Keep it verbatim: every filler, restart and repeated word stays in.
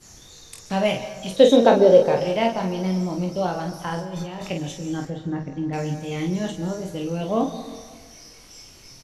A ver, esto es un cambio de carrera también en un momento avanzado ya, que no soy una persona que tenga veinte años, ¿no? Desde luego.